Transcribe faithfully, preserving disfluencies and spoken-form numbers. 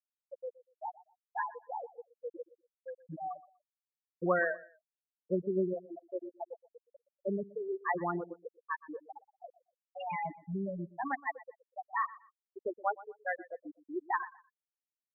were integrated in the city, in the city I wanted to be happy about. And me and someone had to step back because once we started getting feedback,